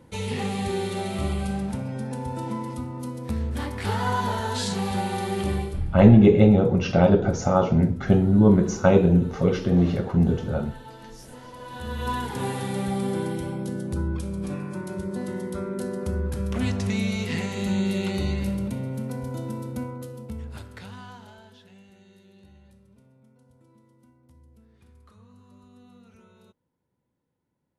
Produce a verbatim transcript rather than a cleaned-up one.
Einige enge und steile Passagen können nur mit Seilen vollständig erkundet werden.